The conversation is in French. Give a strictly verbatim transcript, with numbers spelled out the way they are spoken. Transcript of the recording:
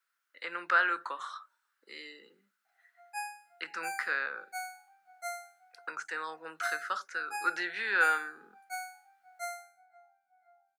et non pas le corps. Et, et donc, euh, donc c'était une rencontre très forte. Au début, euh,